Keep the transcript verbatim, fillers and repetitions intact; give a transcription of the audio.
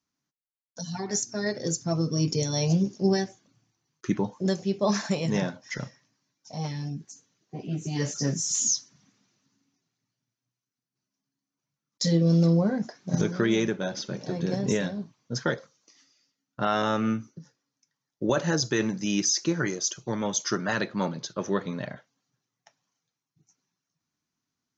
The hardest part is probably dealing with people. The people, yeah. Yeah, true. And the easiest is doing the work. The creative know. aspect of I doing it. Yeah, so. That's great. Um, what has been the scariest or most dramatic moment of working there?